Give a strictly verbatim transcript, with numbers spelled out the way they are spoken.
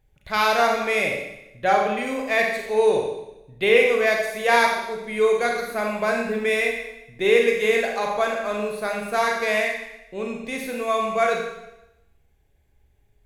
अठारह मे W H O डेंगवैक्सियाक उपयोगक सम्बन्धमे देल गेल अपन अनुशंसाकेँ उनतीस नवम्बर